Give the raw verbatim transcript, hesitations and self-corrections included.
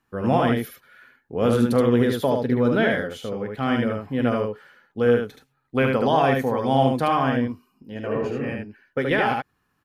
in life, it wasn't totally his fault that he wasn't there. So we kind of, you know, lived lived a life for a long time, you know. And but yeah,